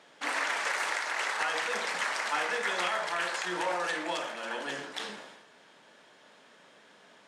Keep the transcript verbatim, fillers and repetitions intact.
I think, I think in our hearts you already won, Naomi.